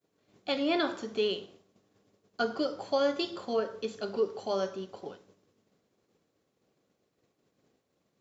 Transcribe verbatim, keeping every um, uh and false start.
At the end of the day, a good quality code is a good quality code.